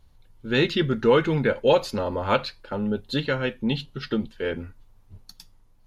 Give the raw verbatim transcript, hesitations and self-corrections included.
Welche Bedeutung der Ortsname hat, kann mit Sicherheit nicht bestimmt werden.